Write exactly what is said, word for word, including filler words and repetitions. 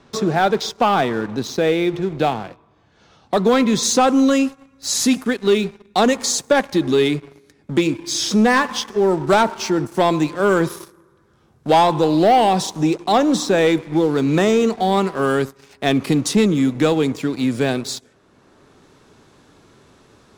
who have expired, the saved who've died, are going to suddenly, secretly, unexpectedly be snatched or raptured from the earth, while the lost, the unsaved, will remain on earth and continue going through events